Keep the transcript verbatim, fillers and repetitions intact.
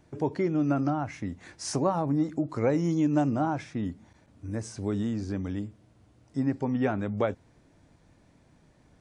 покину на нашій, славній Україні на нашій, не своїй землі. І не пом'яне батько